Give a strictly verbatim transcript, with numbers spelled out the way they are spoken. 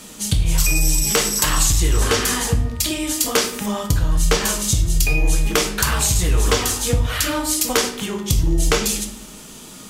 I still don't give a fuck about you or your car. I still don't your house, fuck your jewelry.